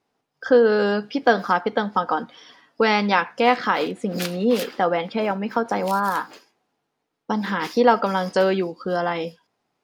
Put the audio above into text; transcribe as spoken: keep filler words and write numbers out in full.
คือพี่เติงคะ พี่เติงฟังก่อน แวนอยากแก้ไขสิ่งนี้ แต่แวนแค่ยังไม่เข้าใจว่า ปัญหาที่เรากำลังเจออยู่คืออะไร